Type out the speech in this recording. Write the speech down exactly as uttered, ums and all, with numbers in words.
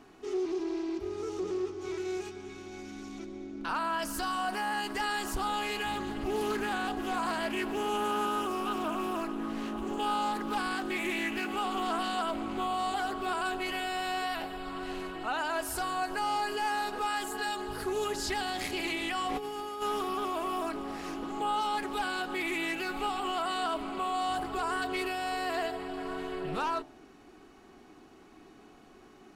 Asaneden soyrem buram garibun Mor bamirim mor bamire Asanale bazlım kuşa khiyabun Mor bamirim mor bamire